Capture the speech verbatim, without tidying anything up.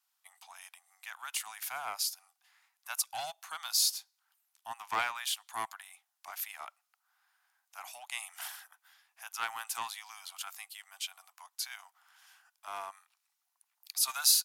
being played and can get rich really fast. And that's all premised on the violation of property by fiat. That whole game. Heads I win, tails you lose, which I think you mentioned in the book too. Um, so this